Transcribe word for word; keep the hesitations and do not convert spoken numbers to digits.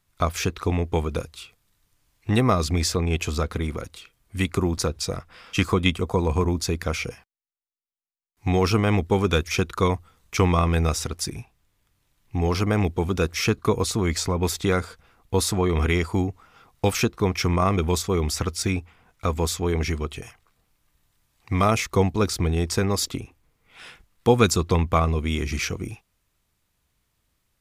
a všetko mu povedať. Nemá zmysel niečo zakrývať, vykrúcať sa, či chodiť okolo horúcej kaše. Môžeme mu povedať všetko, čo máme na srdci. Môžeme mu povedať všetko o svojich slabostiach, o svojom hriechu, o všetkom, čo máme vo svojom srdci a vo svojom živote. Máš komplex menejcennosti? Povedz o tom Pánovi Ježišovi.